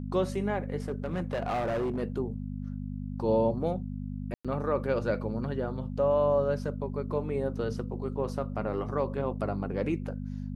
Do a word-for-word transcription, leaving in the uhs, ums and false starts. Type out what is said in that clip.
Cocinar, exactamente. Ahora dime tú, ¿cómo en los roques, o sea, cómo nos llevamos todo ese poco de comida, todo ese poco de cosas para los roques o para Margarita?